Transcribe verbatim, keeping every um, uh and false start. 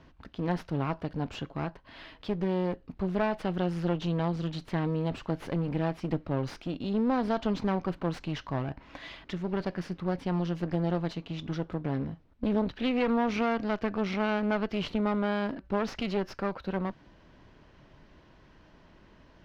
taki nastolatek na przykład, kiedy powraca wraz z rodziną, z rodzicami, na przykład z emigracji do Polski i ma zacząć naukę w polskiej szkole. Czy w ogóle taka sytuacja może wygenerować jakieś duże problemy? Niewątpliwie może, dlatego że nawet jeśli mamy polskie dziecko, które ma